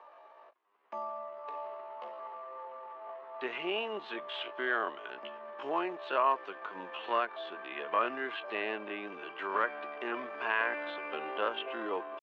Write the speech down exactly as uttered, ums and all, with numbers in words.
The Haynes experiment points out the complexity of understanding the direct impacts of industrial